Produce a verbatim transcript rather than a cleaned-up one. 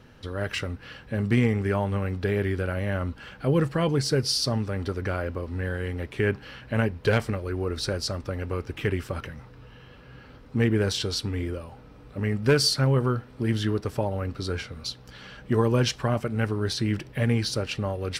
resurrection, and being the all-knowing deity that I am, I would have probably said something to the guy about marrying a kid, and I definitely would have said something about the kitty fucking. Maybe that's just me, though. I mean, this, however, leaves you with the following positions. Your alleged prophet never received any such knowledge